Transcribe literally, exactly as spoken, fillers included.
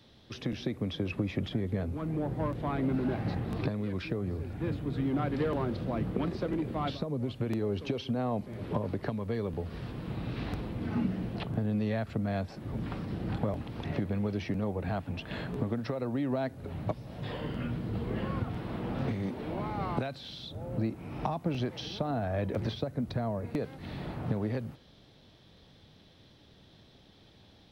Those two sequences we should see again. One more horrifying than the next. And we will show you. This was a United Airlines flight, one seventy-five. Some of this video has just now uh, become available. And in the aftermath, well, if you've been with us, you know what happens. We're going to try to re-rack up. That's the opposite side of the second tower hit. You know, we had